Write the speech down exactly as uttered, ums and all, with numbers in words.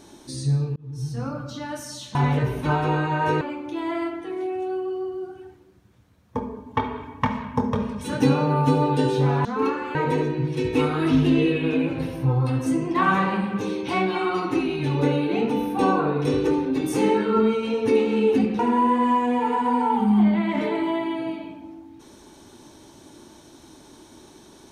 soon. So just try to fight to get through. So don't try, you're here for tonight, and I'll be waiting for you until we meet again.